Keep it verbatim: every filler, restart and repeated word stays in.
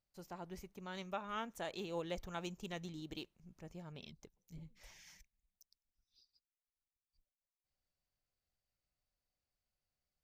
Sono stata due settimane in vacanza e ho letto una ventina di libri, praticamente. Eh,